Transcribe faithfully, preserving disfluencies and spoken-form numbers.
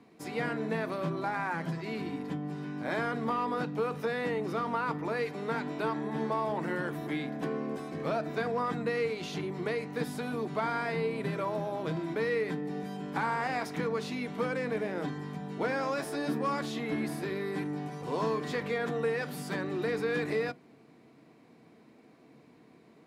See, I never like to eat, and Mama put things on my plate and I dump them on her feet. But then one day she made the soup, I ate it all in bed. I asked her what she put in it in, well, this is what she said. Oh, chicken lips and lizard hips.